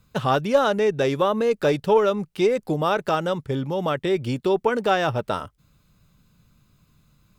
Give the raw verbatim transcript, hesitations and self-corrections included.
હાદિયા અને દૈવામે કૈથોળમ કે. કુમારકાનમ ફિલ્મો માટે ગીતો પણ ગાયાં હતાં.